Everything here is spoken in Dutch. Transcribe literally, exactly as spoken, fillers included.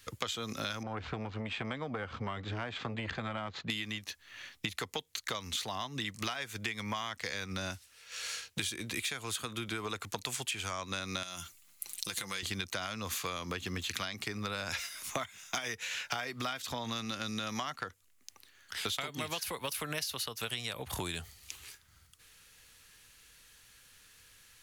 pas een uh, mooie film over Michel Mengelberg gemaakt. Dus hij is van die generatie die je niet, niet kapot kan slaan. Die blijven dingen maken. En, uh, dus ik zeg wel eens, doe er wel lekker pantoffeltjes aan en... Uh, lekker een beetje in de tuin of uh, een beetje met je kleinkinderen. Maar hij, hij blijft gewoon een, een uh, maker. Maar, maar wat, voor, wat voor nest was dat waarin je opgroeide?